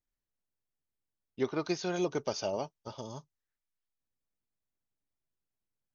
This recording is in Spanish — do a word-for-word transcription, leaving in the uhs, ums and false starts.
Yo creo que eso era lo que pasaba. Ajá.